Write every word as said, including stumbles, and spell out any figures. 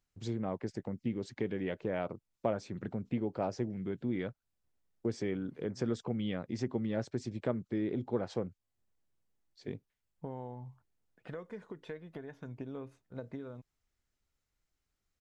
obsesionado que esté contigo, se querería quedar para siempre contigo cada segundo de tu vida, pues él, él se los comía y se comía específicamente el corazón, ¿sí? O creo que escuché que quería sentir los latidos.